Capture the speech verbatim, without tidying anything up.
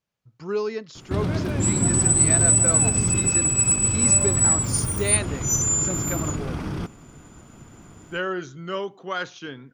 brilliant strokes of genius in the N F L this season. He's been outstanding since coming aboard. There is no question